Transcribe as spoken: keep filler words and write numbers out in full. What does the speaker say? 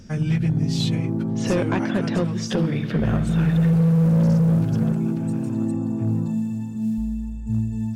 I live in this shape. So, so I, can't I can't tell the story from outside.